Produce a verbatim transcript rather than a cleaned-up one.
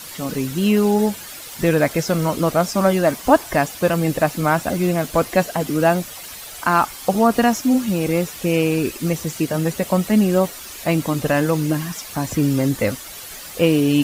son review. De verdad que eso no, no tan solo ayuda al podcast, pero mientras más ayuden al podcast, ayudan a otras mujeres que necesitan de este contenido a encontrarlo más fácilmente. Eh,